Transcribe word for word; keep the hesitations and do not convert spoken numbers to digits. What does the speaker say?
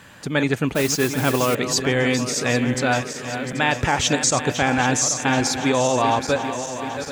to many different places and have a lot of experience, and uh, mad passionate soccer fan as as we all are. But